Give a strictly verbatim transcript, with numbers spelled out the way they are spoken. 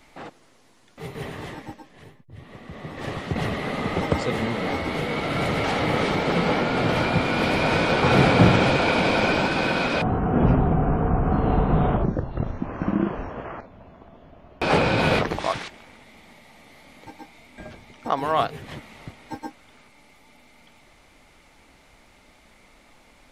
I'm alright.